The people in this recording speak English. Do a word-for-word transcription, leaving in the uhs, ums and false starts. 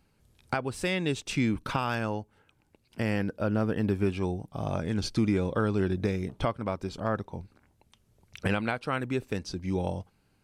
I was saying this to Kyle and another individual uh, in the studio earlier today, talking about this article. And I'm not trying to be offensive, you all.